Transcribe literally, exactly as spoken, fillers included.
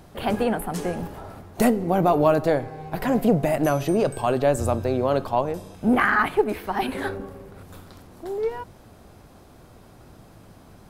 Canteen or something. Then what about Walter? I kind of feel bad now. Should we apologize or something? You want to call him? Nah, he'll be fine. Yeah.